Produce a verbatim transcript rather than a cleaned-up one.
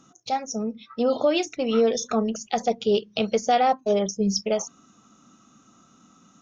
Jansson dibujó y escribió los cómics hasta que empezara a perder su inspiración.